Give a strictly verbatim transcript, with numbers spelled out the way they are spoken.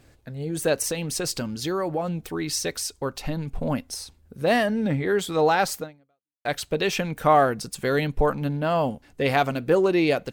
and you use that same system, zero, one, three, six, or ten points. Then, here's the last thing about expedition cards. It's very important to know. They have an ability at the